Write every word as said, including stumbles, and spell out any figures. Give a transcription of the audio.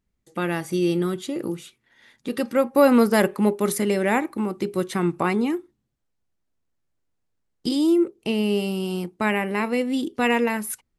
para así de noche. Uy. Yo qué pro- podemos dar como por celebrar, como tipo champaña. Y eh, para la bebi- para las